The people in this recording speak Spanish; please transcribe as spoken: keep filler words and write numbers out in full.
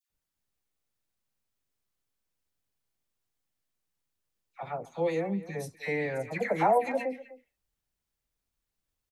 Ajá, estuvo bien, este, bastante calmado, fíjate.